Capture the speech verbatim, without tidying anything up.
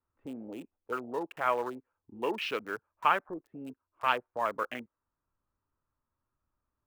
team weight. They're low calorie, low sugar, high protein, high fiber, and